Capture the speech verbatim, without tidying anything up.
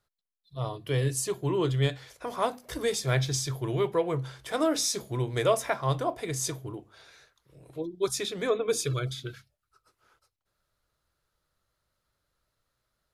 嗯，对，西葫芦这边他们好像特别喜欢吃西葫芦，我也不知道为什么，全都是西葫芦，每道菜好像都要配个西葫芦。我我其实没有那么喜欢吃。